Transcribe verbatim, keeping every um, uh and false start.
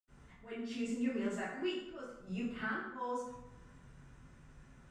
When choosing your meals every week, you can pause